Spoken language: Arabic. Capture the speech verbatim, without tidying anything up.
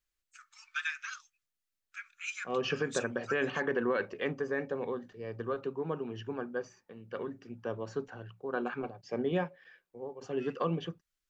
فجم بدغدغوا. فاهم؟ هي اه بتبقى شوف انت نبهت لي مسروقه. الحاجة دلوقتي، انت زي انت ما قلت هي دلوقتي جمل ومش جمل، بس انت قلت انت باصتها الكورة لأحمد عبد السميع وهو بصها لزيد. اول ما شفت